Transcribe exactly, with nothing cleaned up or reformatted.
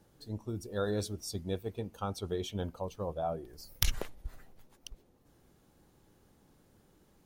It includes areas with significant conservation and cultural values.